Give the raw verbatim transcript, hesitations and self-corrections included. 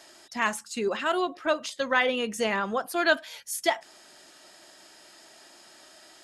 task two, how to approach the writing exam, what sort of step